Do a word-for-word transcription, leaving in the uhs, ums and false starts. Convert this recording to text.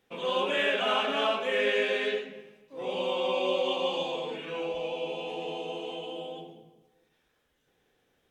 Come la nave